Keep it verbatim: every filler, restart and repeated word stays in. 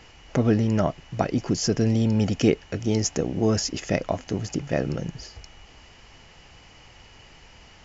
probably not but IT could certainly mitigate against the worst effects of those developments